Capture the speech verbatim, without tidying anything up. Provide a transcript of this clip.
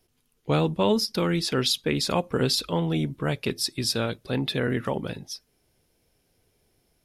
While both stories are space operas, only "Brackett's" is a planetary romance.